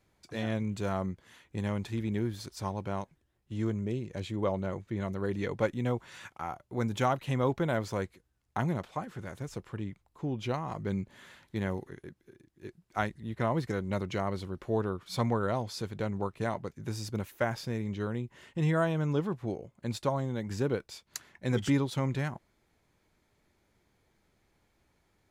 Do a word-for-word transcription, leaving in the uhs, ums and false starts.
And, um, you know, in T V news, it's all about you and me, as you well know, being on the radio. But, you know, uh, when the job came open, I was like, I'm going to apply for that. That's a pretty cool job. And, you know, it, it, I you can always get another job as a reporter somewhere else if it doesn't work out. But this has been a fascinating journey. And here I am in Liverpool installing an exhibit in the Which, Beatles' hometown.